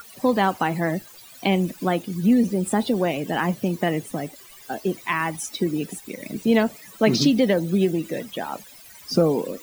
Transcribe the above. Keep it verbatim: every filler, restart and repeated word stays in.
pulled out by her and like used in such a way that I think that it's like uh, it adds to the experience, you know, like mm-hmm. she did a really good job. So